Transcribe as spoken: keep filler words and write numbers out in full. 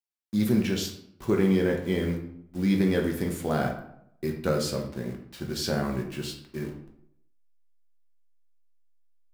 even just putting it in, leaving everything flat, it does something to the sound. It just, it